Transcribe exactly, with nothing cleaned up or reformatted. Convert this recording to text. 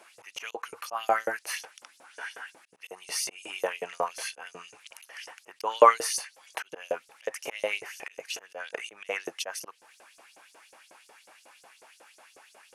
the Joker cards. Then you see here, you know, um, the doors to the Batcave. Actually, the, he made it just look